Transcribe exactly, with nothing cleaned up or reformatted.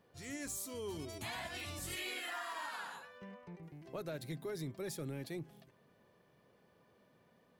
Disso! É mentira! Ô, Dade, que coisa impressionante, hein?